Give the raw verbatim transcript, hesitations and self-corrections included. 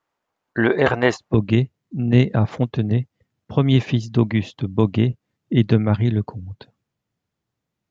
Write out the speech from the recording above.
Le Ernest Boguet naît à Fontenay, premier fils d'Auguste Boguet et de Marie Lecomte.